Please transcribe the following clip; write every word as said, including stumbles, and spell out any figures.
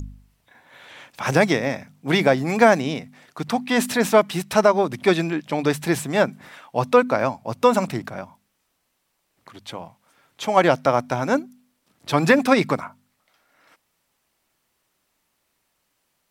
만약에 우리가 인간이 그 토끼의 스트레스와 비슷하다고 느껴질 정도의 스트레스면 어떨까요? 어떤 상태일까요? 그렇죠. 총알이 왔다 갔다 하는 전쟁터에 있거나